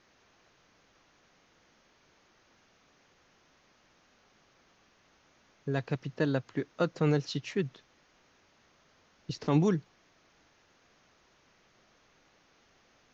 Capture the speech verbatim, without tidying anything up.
La capitale la plus haute en altitude. Istanbul.